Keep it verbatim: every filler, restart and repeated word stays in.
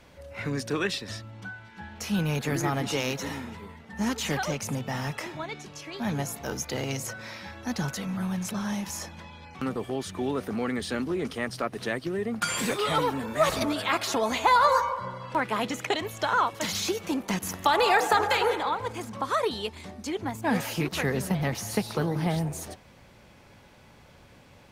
It was delicious. Teenagers on a date. That sure takes me back. I miss those days. Adulting ruins lives. Of the whole school at the morning assembly and can't stop ejaculating? I can't even imagine. What in the actual hell? Poor guy just couldn't stop. Does she think that's funny or something? What's going on with his body? Dude must be. Our future is in their sick little hands.